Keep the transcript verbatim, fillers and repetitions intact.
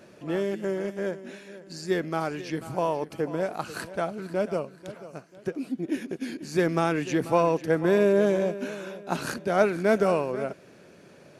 نه زمرج فاطمه اختر نداد، زمرج فاطمه اختر ندارد.